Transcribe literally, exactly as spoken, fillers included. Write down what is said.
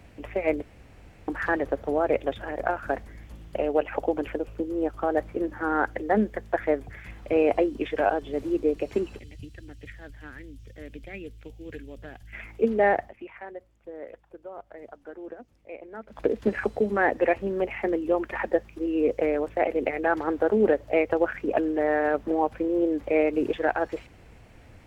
بالفعل حالة الطوارئ لشهر آخر، والحكومة الفلسطينية قالت إنها لن تتخذ أي إجراءات جديدة كتلك التي تم اتخاذها عند بداية ظهور الوباء إلا في حالة اقتضاء الضرورة. الناطق باسم الحكومة إبراهيم ملحم اليوم تحدث لوسائل الإعلام عن ضرورة توخي المواطنين لإجراءات